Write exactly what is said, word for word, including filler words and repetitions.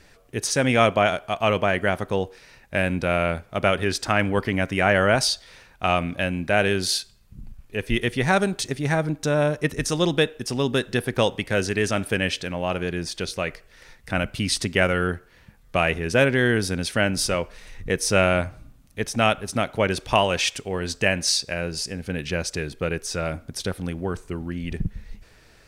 It's semi-autobiographical and uh, about his time working at the I R S. Um, and that is, if you if you haven't if you haven't, uh, it, it's a little bit it's a little bit difficult because it is unfinished and a lot of it is just like kind of pieced together by his editors and his friends. So it's uh it's not it's not quite as polished or as dense as Infinite Jest is, but it's uh it's definitely worth the read.